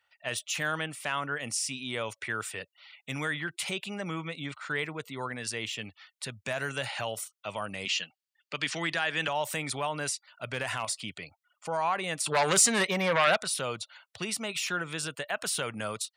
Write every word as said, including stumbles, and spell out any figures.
as chairman, founder, and C E O of PeerFit, and where you're taking the movement you've created with the organization to better the health of our nation. But before we dive into all things wellness, a bit of housekeeping. For our audience, while listening to any of our episodes, please make sure to visit the episode notes